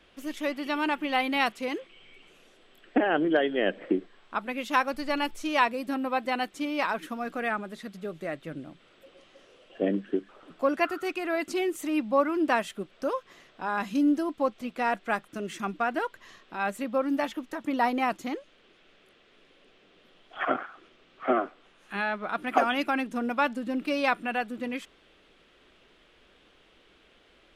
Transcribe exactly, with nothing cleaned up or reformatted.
Professor Shahiduzzaman, আপনি লাইনে আছেন? হ্যাঁ, আমি লাইনে আছি। আপনাকে স্বাগত জানাচ্ছি, আগেই ধন্যবাদ জানাচ্ছি আর সময় করে আমাদের সাথে যোগ দেওয়ার জন্য। Thank you. কলকাতা থেকে রয়েছেন শ্রী বরুণ দাশগুপ্ত, হিন্দু পত্রিকার প্রাক্তন সম্পাদক। শ্রী বরুণ দাশগুপ্ত, আপনি লাইনে আছেন? আপনাকে অনেক অনেক ধন্যবাদ দুজনকেই। আপনারা দুজনের